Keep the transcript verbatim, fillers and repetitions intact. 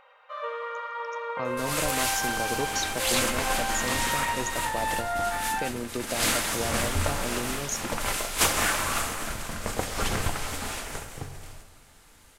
El nombre màxim de grups recomanat per centre és de quatre, fent un total de quaranta alumnes i